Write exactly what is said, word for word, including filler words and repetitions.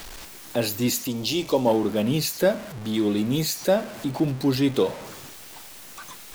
Es distingí com a organista, violinista i compositor.